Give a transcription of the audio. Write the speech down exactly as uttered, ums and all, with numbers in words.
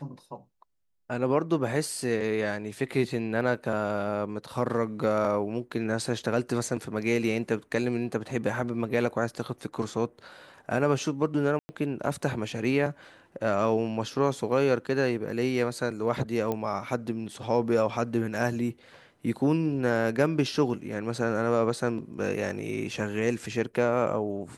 متخرج. انا برضو بحس يعني فكرة ان انا كمتخرج آه، وممكن مثلا اشتغلت مثلا في مجالي، يعني انت بتتكلم ان انت بتحب حابب مجالك وعايز تاخد في كورسات. انا بشوف برضو ان انا ممكن افتح مشاريع آه، او مشروع صغير كده يبقى ليا مثلا لوحدي او مع حد من صحابي او حد من اهلي، يكون آه، جنب الشغل. يعني مثلا انا بقى مثلا ب- يعني شغال في شركة او